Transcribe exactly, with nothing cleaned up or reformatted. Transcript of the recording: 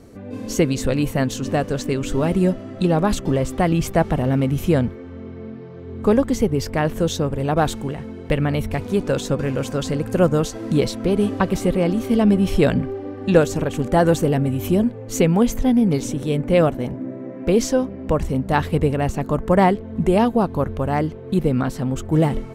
Se visualizan sus datos de usuario y la báscula está lista para la medición. Colóquese descalzo sobre la báscula, permanezca quieto sobre los dos electrodos y espere a que se realice la medición. Los resultados de la medición se muestran en el siguiente orden: peso, porcentaje de grasa corporal, de agua corporal y de masa muscular.